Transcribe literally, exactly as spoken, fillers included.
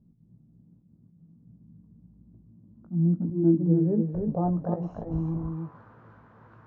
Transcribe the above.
Кому принадлежит банк России?